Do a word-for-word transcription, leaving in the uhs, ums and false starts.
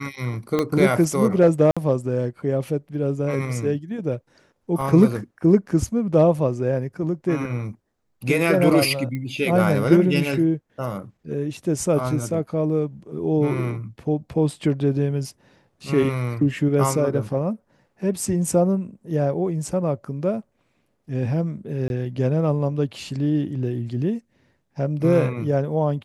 Hmm, kılık Kılık kıyafet kısmı doğru. biraz daha fazla ya. Kıyafet biraz daha elbiseye Hmm, gidiyor da o kılık anladım. kılık kısmı daha fazla. Yani kılık dedim. Hmm, Kılıkta genel ne var duruş mı? gibi bir şey Aynen, galiba değil mi? Genel, görünüşü, tamam, e, işte saçı, anladım. sakalı, o Hmm, po- posture dediğimiz şey, hmm, duruşu vesaire anladım. falan. Hepsi insanın, yani o insan hakkında e, hem e, genel anlamda kişiliği ile ilgili hem de Hmm. yani o an